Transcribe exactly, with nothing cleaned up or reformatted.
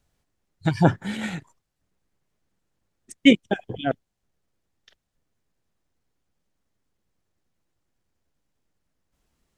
Sí, claro, claro.